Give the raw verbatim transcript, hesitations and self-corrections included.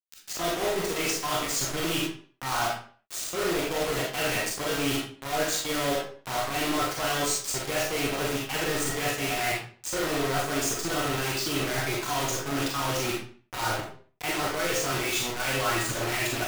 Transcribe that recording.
So I hope in today's talk is to really uh, certainly go over the evidence. What are the large-scale uh, landmark trials suggesting? What are the evidence suggesting? And certainly we'll reference the two thousand nineteen American College of Rheumatology uh, and Arthritis Foundation guidelines for the management of